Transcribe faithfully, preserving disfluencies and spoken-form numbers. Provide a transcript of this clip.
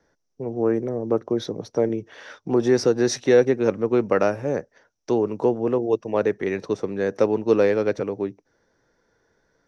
वही ना, बट कोई समझता नहीं। मुझे सजेस्ट किया कि घर में कोई बड़ा है तो उनको बोलो वो तुम्हारे पेरेंट्स को समझाए, तब उनको लगेगा कि चलो कोई